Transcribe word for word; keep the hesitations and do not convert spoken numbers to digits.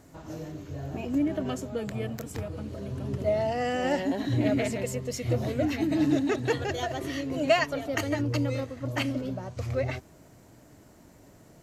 Ini termasuk bagian persiapan pernikahan. Ya, ya masih ke situ-situ belum ya. Seperti apa sih ini? Enggak, persiapannya mungkin udah berapa persen ini? Batuk gue.